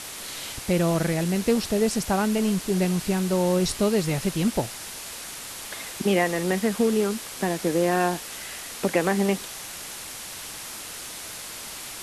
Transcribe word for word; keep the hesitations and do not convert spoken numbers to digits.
Pero realmente ustedes estaban denunciando esto desde hace tiempo. Mira, en el mes de junio, para que veas, porque además en esto